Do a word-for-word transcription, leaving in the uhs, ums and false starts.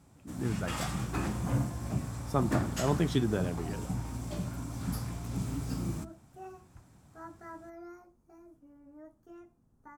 It was like that. Sometimes. I don't think she did that every year, though.